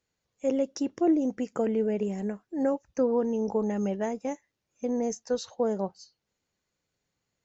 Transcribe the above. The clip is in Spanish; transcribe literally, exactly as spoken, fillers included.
El equipo olímpico liberiano no obtuvo ninguna medalla en estos Juegos.